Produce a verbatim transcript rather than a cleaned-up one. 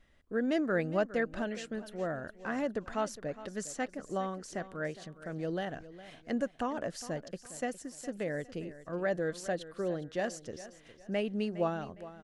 Remembering what their punishments were, I had the prospect of a second-long separation from Yoletta, and the thought of such excessive severity, or rather of such cruel injustice, made me wild.